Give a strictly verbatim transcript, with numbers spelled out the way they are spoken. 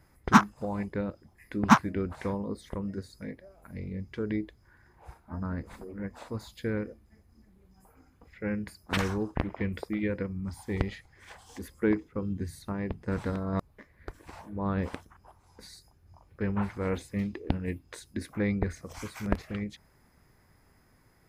two point two zero dollars from this site. I entered it and I requested friends. I hope you can see here a message displayed from this site that uh, my payment were sent, and it's displaying a success message.